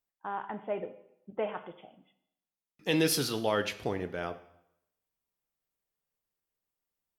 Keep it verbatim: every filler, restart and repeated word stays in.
uh, and say that they have to change. And this is a large point about